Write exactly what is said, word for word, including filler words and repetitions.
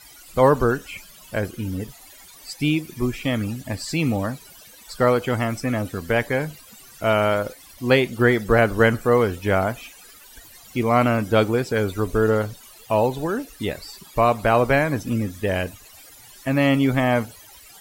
Thora Birch as Enid, Steve Buscemi as Seymour, Scarlett Johansson as Rebecca, uh, late great Brad Renfro as Josh, Ilana Douglas as Roberta Allsworth, yes, Bob Balaban as Enid's dad, and then you have